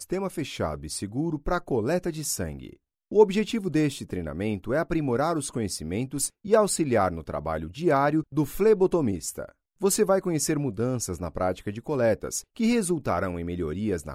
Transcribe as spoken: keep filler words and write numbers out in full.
sistema fechado e seguro para a coleta de sangue. O objetivo deste treinamento é aprimorar os conhecimentos e auxiliar no trabalho diário do flebotomista. Você vai conhecer mudanças na prática de coletas, que resultarão em melhorias na